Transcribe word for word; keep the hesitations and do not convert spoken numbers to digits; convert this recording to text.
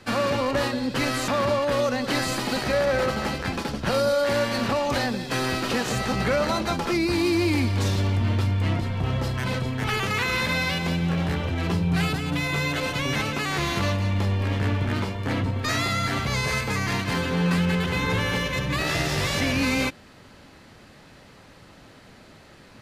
Hold and kiss, hold and kiss the girl. Hug and hold and kiss the girl on the beach.